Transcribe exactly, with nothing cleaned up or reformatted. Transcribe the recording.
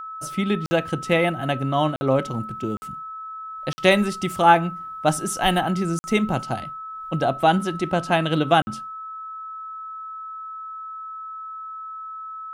dass viele dieser Kriterien einer genauen Erläuterung bedürfen. Es stellen sich die Fragen, was ist eine Antisystempartei und ab wann sind die Parteien relevant?